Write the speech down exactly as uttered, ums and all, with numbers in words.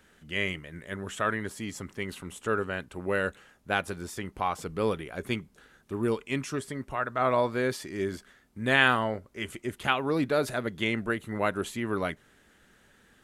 game. And, and we're starting to see some things from Sturdivant to where that's a distinct possibility. I think the real interesting part about all this is now if, if Cal really does have a game-breaking wide receiver like